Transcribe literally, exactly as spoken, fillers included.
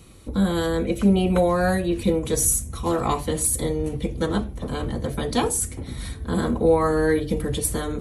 Um, if you need more, you can just call our office and pick them up um, at the front desk, um, or you can purchase them